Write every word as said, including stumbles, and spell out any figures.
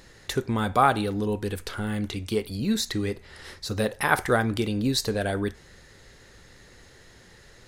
took my body a little bit of time to get used to it, so that after I'm getting used to that, I re-